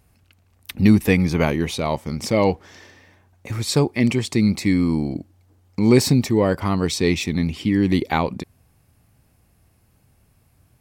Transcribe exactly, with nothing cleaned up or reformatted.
new things about yourself. And so it was so interesting to listen to our conversation and hear the out